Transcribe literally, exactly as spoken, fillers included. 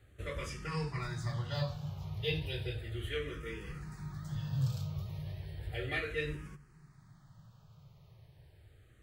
Capacitado para desarrollar dentro de esta institución nuestra idea. Al margen